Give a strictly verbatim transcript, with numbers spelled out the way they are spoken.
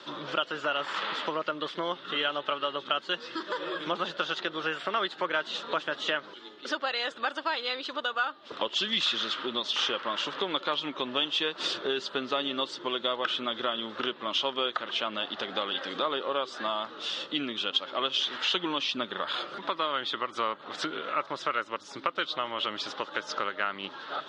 wracać zaraz z powrotem do snu i rano, prawda, do pracy. Można się troszeczkę dłużej zastanowić, pograć, pośmiać się. Super jest, bardzo fajnie, mi się podoba. Oczywiście, że noc sprzyja planszówką. Na każdym konwencie spędzanie nocy polega właśnie na graniu w gry planszowe, karciane itd., itd. oraz na innych rzeczach, ale w szczególności na grach. Podoba mi się bardzo, atmosfera jest bardzo sympatyczna, możemy się spotkać z kolegami.